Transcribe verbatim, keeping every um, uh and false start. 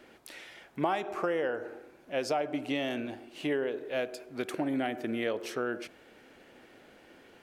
My prayer as I begin here at the twenty-ninth and Yale Church